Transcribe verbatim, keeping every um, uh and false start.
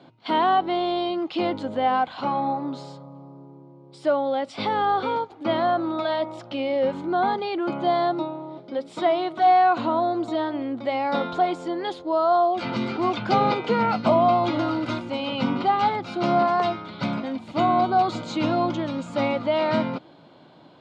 having kids without homes. So let's help them, let's give money to them. Let's save their homes and their place in this world. We'll conquer all who think that it's right, and for those children say they're